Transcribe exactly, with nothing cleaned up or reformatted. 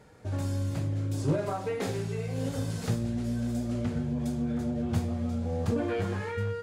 It's where my baby lives.